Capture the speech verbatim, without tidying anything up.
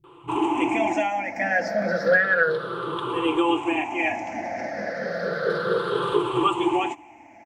He comes out and he kind of swings his ladder, and then he goes back in. Must be watching.